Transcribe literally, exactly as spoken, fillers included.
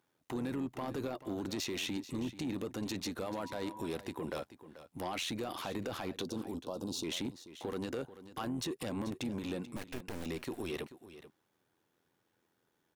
പുനരുൽപാദക ഊർജ്ജശേഷി നൂറ്റി ഇരുപത്തിയഞ്ച് ജിഗാവാട്ടായി ഉയർത്തിക്കൊണ്ട് വാർഷിക ഹരിത ഹൈഡ്രജൻ ഉൽപാദന ശേഷി കുറഞ്ഞത് അഞ്ച് M M T million metric ടണ്ണിലേക്ക് ഉയരും.